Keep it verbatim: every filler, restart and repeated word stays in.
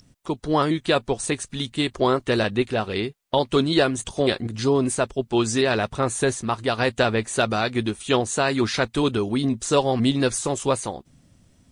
Co.U K pour s'expliquer. Elle a déclaré, Anthony Armstrong-Jones a proposé à la princesse Margaret avec sa bague de fiançailles au château de Windsor en mille neuf cent soixante.